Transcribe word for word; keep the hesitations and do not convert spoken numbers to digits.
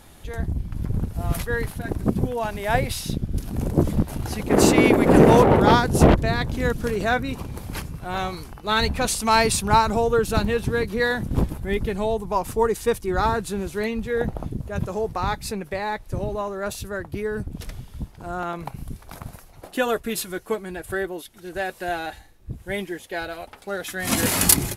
Uh, very effective tool on the ice. As you can see, we can load the rods back here pretty heavy. Um, Lonnie customized some rod holders on his rig here, where he can hold about forty, fifty rods in his Ranger. Got the whole box in the back to hold all the rest of our gear. Um, killer piece of equipment that Frabiel's, that uh, Ranger's got out, Polaris Ranger.